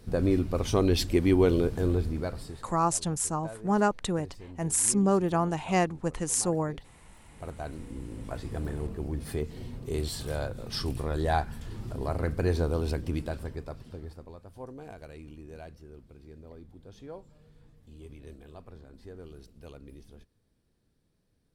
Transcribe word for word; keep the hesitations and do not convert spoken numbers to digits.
Crossed himself, went up to it, and smote it on the head with his sword. Per tant, bàsicament el que vull fer és uh, subratllar la represa de les activitats d'aquesta plataforma, agrair el lideratge del president de la Diputació i, evidentment, la presència de l'administració.